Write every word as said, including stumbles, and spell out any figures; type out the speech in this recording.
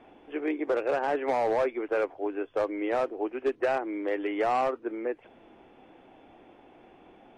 جبه که بالاخره حجم آبهایی که به طرف خوزستان میاد حدود ده میلیارد متر